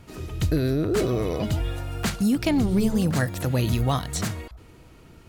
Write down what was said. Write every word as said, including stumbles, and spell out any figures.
Ooh. You can really work the way you want.